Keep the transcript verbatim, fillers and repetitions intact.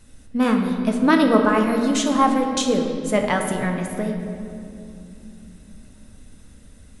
"Mammy, if money will buy her, you shall have her too," said Elsie earnestly.